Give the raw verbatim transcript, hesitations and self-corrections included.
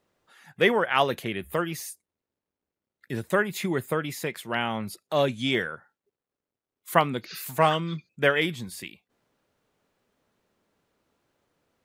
They were allocated thirty, is it thirty-two or thirty-six rounds a year from the from their agency.